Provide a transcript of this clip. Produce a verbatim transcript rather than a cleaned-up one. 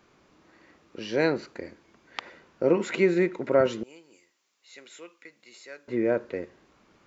Женское. Русский язык. Упражнение семьсот пятьдесят девять.